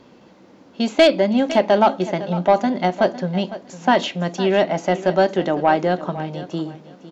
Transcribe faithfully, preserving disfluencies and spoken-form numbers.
He said the new catalogue is an important effort to make such material accessible to the wider community.